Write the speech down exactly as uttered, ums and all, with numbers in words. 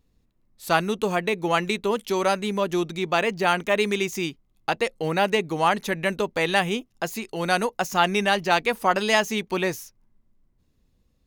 ਸਾਨੂੰ ਤੁਹਾਡੇ ਗੁਆਂਢੀ ਤੋਂ ਚੋਰਾਂ ਦੀ ਮੌਜੂਦਗੀ ਬਾਰੇ ਜਾਣਕਾਰੀ ਮਿਲੀ ਸੀ ਅਤੇ ਉਨ੍ਹਾਂ ਦੇ ਗੁਆਂਢ ਛੱਡਣ ਤੋਂ ਪਹਿਲਾਂ ਹੀ ਅਸੀਂ ਉਨ੍ਹਾਂ ਨੂੰ ਆਸਾਨੀ ਨਾਲ ਜਾ ਕੇ ਫੜ ਲਿਆ ਸੀ ਪੁਲਿਸ